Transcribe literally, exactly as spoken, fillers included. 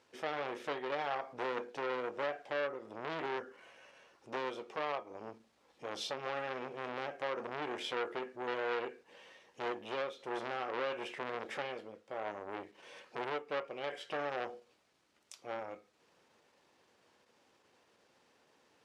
Finally figured out that uh, that part of the meter, there was a problem, you know, somewhere in, in that part of the meter circuit where it, it just was not registering the transmit power. We, we hooked up an external uh,